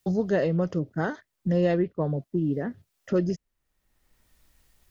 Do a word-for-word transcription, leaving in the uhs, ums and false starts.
Ovuga emmotoka n'eyabika omupiira togi